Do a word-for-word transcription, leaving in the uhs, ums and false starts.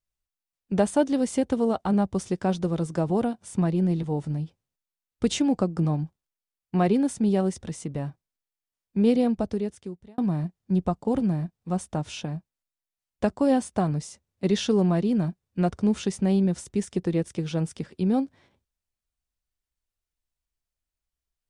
Досадливо сетовала она после каждого разговора с Мариной Львовной. Почему как гном? Марина смеялась про себя. Мериам по-турецки упрямая, непокорная, восставшая. Такой и останусь, решила Марина, наткнувшись на имя в списке турецких женских имен